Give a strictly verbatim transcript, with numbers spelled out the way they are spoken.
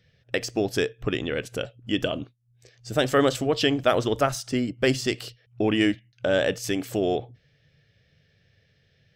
export it, put it in your editor. You're done. So thanks very much for watching. That was Audacity, basic audio uh, editing for